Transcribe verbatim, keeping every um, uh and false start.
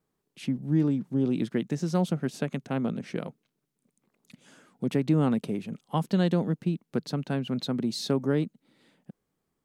She really, really is great. This is also her second time on the show, which I do on occasion. Often I don't repeat, but sometimes when somebody's so great,